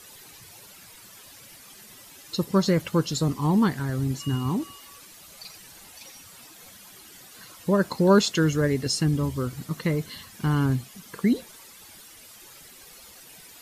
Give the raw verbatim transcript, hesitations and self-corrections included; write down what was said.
So of course I have torches on all my islands now. Oh, our chorister's ready to send over. Okay, uh, creep?